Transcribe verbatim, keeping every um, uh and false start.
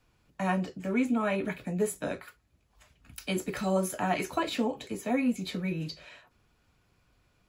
And the reason I recommend this book is because uh, it's quite short, it's very easy to read,